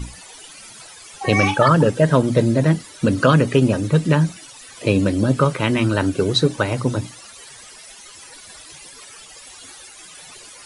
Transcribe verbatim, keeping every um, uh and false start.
Thì mình có được cái thông tin đó đó, mình có được cái nhận thức đó, thì mình mới có khả năng làm chủ sức khỏe của mình.